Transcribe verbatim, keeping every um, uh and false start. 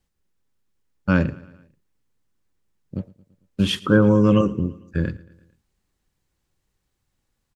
はい。しっかり戻ろうと思って、